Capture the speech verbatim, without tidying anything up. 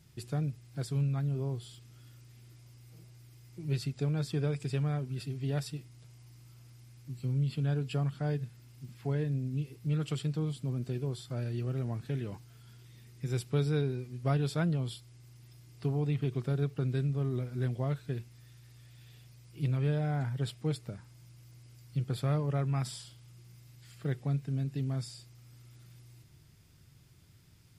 Están hace un año o dos. Visité una ciudad que se llama Villaci, que un misionero, John Hyde, fue en mil ochocientos noventa y dos a llevar el evangelio. Y después de varios años tuvo dificultad aprendiendo el lenguaje y no había respuesta. Empezó a orar más frecuentemente y más